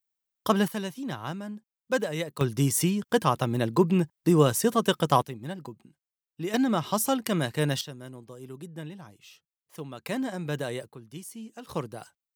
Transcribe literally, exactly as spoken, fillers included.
قبل ثلاثين عاماً بدأ يأكل دي سي قطعة من الجبن بواسطة قطعة من الجبن، لأن ما حصل كما كان الشمان ضئيل جداً للعيش. ثم كان أن بدأ يأكل دي سي الخردة،